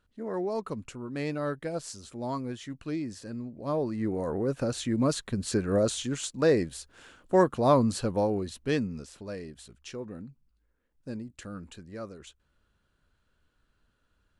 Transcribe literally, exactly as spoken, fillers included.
You are welcome to remain our guests as long as you please, and while you are with us, you must consider us your slaves, for clowns have always been the slaves of children." Then he turned to the others.